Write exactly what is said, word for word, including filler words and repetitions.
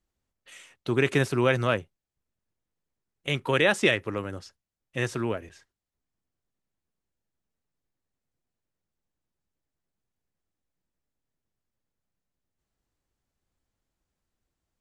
¿Tú crees que en esos lugares no hay? En Corea sí hay, por lo menos. En esos lugares.